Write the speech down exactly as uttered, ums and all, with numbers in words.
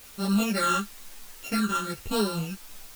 A hater, tremble with pain.